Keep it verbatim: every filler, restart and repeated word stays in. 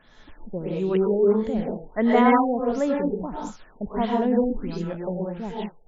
There you were young then, and now you are slave in Christ, and have no duty on your own flesh.